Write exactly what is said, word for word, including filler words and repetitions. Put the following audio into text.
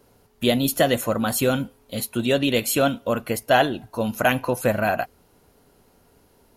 Pianista de formación, estudió dirección orquestal con Franco Ferrara.